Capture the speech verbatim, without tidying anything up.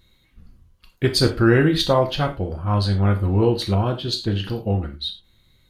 It's a Prairie-style chapel housing one of the world's largest digital organs.